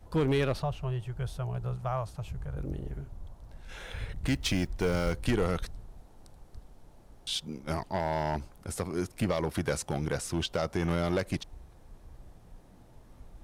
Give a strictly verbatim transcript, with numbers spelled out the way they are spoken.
Akkor miért azt hasonlítjuk össze majd a választások eredményével? Kicsit uh, kiröhögt a, ezt a kiváló Fidesz kongresszus, tehát én olyan lekicsit